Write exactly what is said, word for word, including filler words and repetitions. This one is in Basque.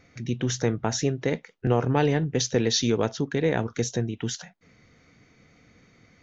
dituzten pazienteek normalean beste lesio batzuk ere aurkezten dituzte.